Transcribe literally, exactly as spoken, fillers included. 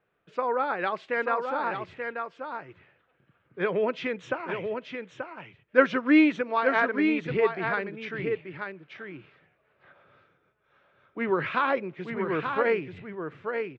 It's all right. I'll stand it's outside. Right. I'll stand outside. They don't want you inside. They don't want you inside. There's a reason why There's Adam and Eve hid behind the tree. Hid behind the tree. We were hiding because we, we were afraid. Because we were afraid.